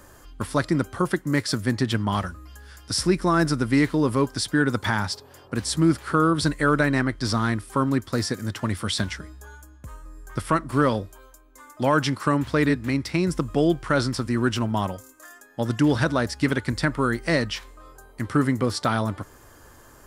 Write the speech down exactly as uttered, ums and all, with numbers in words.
reflecting the perfect mix of vintage and modern. The sleek lines of the vehicle evoke the spirit of the past, but its smooth curves and aerodynamic design firmly place it in the twenty-first century. The front grille, large and chrome-plated, maintains the bold presence of the original model, while the dual headlights give it a contemporary edge, improving both style and performance.